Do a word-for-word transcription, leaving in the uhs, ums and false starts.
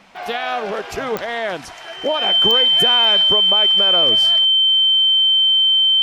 Down with two hands. What a great dive from Mike Meadows.